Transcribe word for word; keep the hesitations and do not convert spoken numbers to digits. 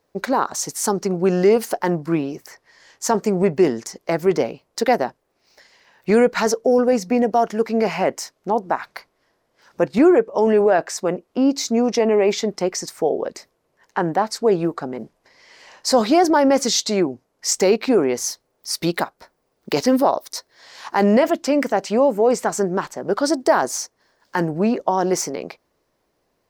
class. It's something we live and breathe, something we build every day together. Europe has always been about looking ahead, not back. But Europe only works when each new generation takes it forward. And that's where you come in. So here's my message to you. Stay curious, speak up, get involved, and never think that your voice doesn't matter, because it does. And we are listening.